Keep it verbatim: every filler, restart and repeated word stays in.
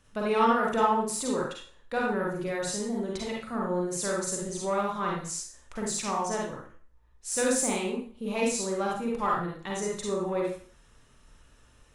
by the honor of Donald Stewart, Governor of the garrison and Lieutenant Colonel in the service of His Royal Highness, Prince Charles Edward. So saying, he hastily left the apartment as if to avoid